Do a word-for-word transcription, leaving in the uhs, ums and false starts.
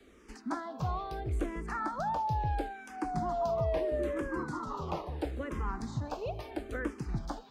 My dog says how. What, Bobby Tree? Birthday.